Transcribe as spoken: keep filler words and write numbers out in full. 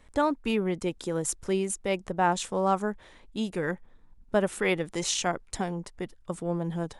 "Don't be ridiculous, please," begged the bashful lover, eager, but afraid of this sharp-tongued bit of womanhood.